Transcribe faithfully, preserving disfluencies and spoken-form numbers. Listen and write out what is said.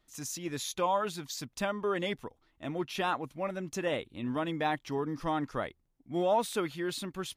to see the stars of September and April, and we'll chat with one of them today in running back Jordan Cronkrite. We'll also hear some perspectives